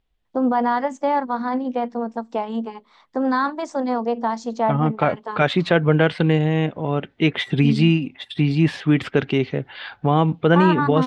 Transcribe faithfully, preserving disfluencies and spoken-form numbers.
तुम बनारस गए और वहां नहीं गए तो मतलब क्या ही गए। तुम नाम भी सुने होगे काशी चाट हाँ, का, भंडार का। काशी चाट भंडार सुने हैं, और एक श्रीजी, हम्म। श्रीजी स्वीट्स करके एक है। वहाँ पता हाँ नहीं हाँ बहुत हाँ।